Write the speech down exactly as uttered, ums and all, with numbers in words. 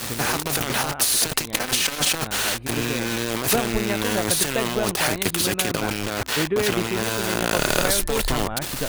Lahat مثلا حط ستاتيك على الشاشة مثلا زي السينما مود حقك زي كذا ولا مثلا سبورت مود